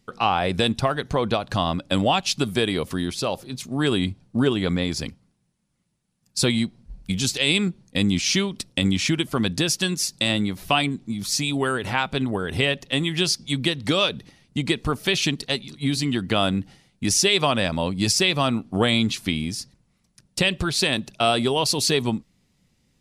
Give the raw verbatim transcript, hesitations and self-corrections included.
I, then target pro dot com, and watch the video for yourself. It's really, really amazing. So you you just aim and you shoot, and you shoot it from a distance, and you find you see where it happened, where it hit, and you just you get good. You get proficient at using your gun. You save on ammo. You save on range fees. ten percent. Uh, you'll also save them